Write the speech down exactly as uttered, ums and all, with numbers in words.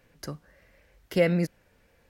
che è misurato